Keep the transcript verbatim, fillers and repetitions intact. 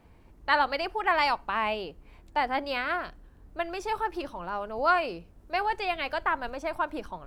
แต่เราไม่ได้พูดอะไรออกไปแต่ทีเนี้ยมันไม่ใช่ความผิดของเรานะเว้ยไม่ว่าจะยังไงก็ตามมันไม่ใช่ความผิดของ